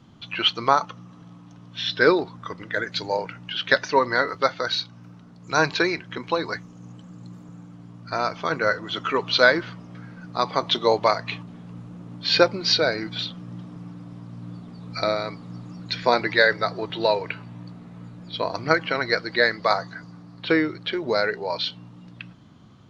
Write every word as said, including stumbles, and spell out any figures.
Just the map. Still couldn't get it to load. Just kept throwing me out of F S nineteen completely. Uh, I found out it was a corrupt save. I've had to go back seven saves um, to find a game that would load. So I'm now trying to get the game back to to where it was.